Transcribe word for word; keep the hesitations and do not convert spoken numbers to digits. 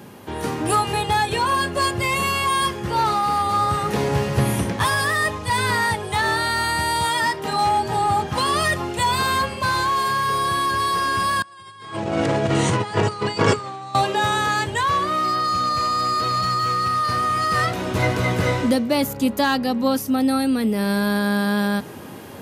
Guminayon pati ako at na tumupod ka man. Nagawin ko na na the best kita gabos manoy mana.